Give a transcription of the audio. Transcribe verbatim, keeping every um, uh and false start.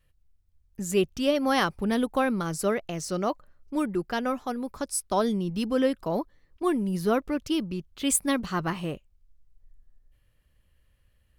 যেতিয়াই মই আপোনালোকৰ মাজৰ এজনক মোৰ দোকানৰ সন্মুখত ষ্টল নিদিবলৈ কওঁ মোৰ নিজৰ প্ৰতিয়েই বিতৃষ্ণাৰ ভাব আহে।